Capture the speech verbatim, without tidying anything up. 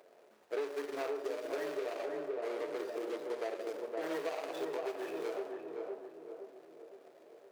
Rezygnacja węgla, węgla europejskiej gospodarce, ponieważ